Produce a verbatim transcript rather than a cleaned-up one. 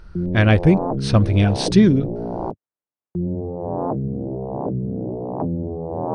And I think something else too.